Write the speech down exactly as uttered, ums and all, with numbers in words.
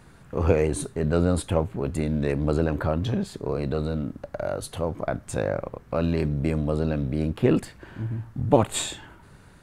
It doesn't stop within the Muslim countries, or it doesn't uh, stop at uh, only being Muslim being killed. Mm-hmm. But